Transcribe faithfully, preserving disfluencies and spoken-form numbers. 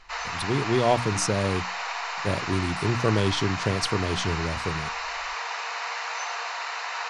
We, we often say that we need information, transformation, and referment.